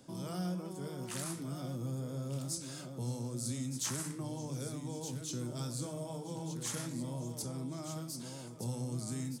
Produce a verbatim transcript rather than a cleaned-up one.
غرق غم است. باز این چه نوحه و چه عذاب و چه ماتم است. باز این